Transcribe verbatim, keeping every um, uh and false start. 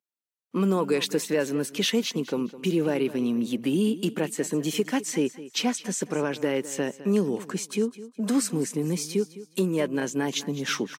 Многое, что связано с кишечником, перевариванием еды и процессом дефекации, часто сопровождается неловкостью, двусмысленностью и неоднозначными шутками.